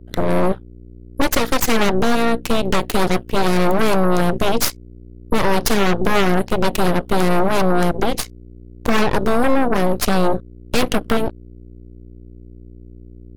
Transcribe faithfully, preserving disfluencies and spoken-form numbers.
mutoka tano aboro ki dakika pyerangwen wiye abic me ot tano aboro ki dakika pyerangwen wiye abic pol aboro me wang ceng ento piny